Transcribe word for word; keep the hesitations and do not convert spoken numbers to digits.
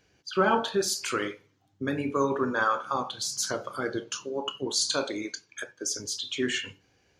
Throughout history, many world-renowned artists have either taught or studied at this institution.